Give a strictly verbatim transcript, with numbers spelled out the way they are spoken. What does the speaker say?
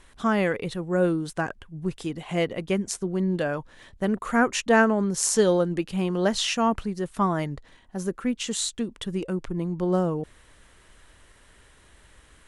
Higher it arose, that wicked head, against the window, then crouched down on the sill and became less sharply defined as the creature stooped to the opening below.